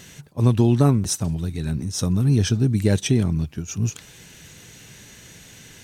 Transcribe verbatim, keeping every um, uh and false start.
Anadolu'dan İstanbul'a gelen insanların yaşadığı bir gerçeği anlatıyorsunuz.